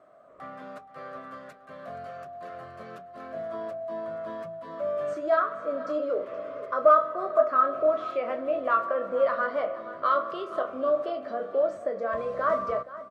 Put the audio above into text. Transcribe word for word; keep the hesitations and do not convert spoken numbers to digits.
सिया इंटीरियो अब आपको पठानकोट शहर में लाकर दे रहा है आपके सपनों के घर को सजाने का जगह।